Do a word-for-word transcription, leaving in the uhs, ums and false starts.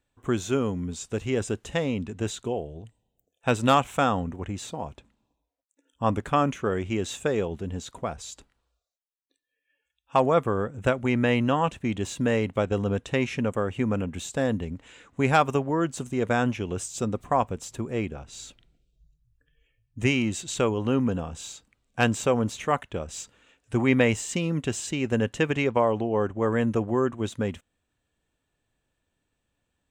presumes that he has attained this goal has not found what he sought. On the contrary, he has failed in his quest. However, that we may not be dismayed by the limitation of our human understanding, we have the words of the evangelists and the prophets to aid us. These so illumine us, and so instruct us, that we may seem to see the nativity of our Lord wherein the Word was made